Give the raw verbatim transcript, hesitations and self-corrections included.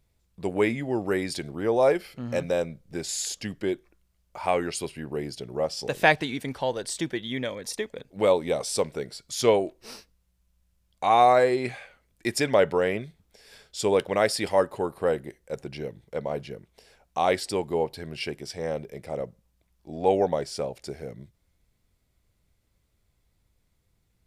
the way you were raised in real life, mm-hmm. and then this stupid how you're supposed to be raised in wrestling. The fact that you even call that stupid, you know it's stupid. Well, yeah, some things. So I, it's in my brain. So like when I see Hardcore Craig at the gym, at my gym, I still go up to him and shake his hand and kind of lower myself to him.